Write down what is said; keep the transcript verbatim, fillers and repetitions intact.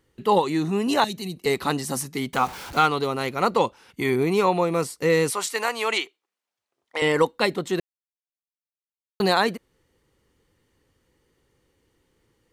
というふうに相手に、えー、感じさせていたのではないかなというふうに思います。えー、そして何より、えー、ろっかい途中で、ね、相手